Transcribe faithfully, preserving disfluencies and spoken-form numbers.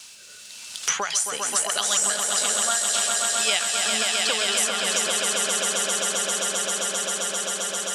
pressing, selling them too much. Yeah, yeah, yeah. To where the